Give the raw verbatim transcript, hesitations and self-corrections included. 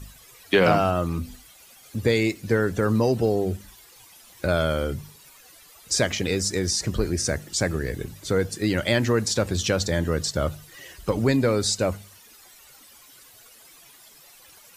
Yeah. Um, they their their mobile uh, section is is completely seg- segregated. So it's, you know, Android stuff is just Android stuff, but Windows stuff